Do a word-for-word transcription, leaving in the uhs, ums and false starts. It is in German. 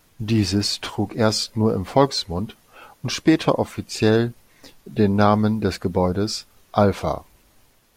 Dieses trug erst nur im Volksmund und später offiziell den Namen des Gebäudes „Alpha“.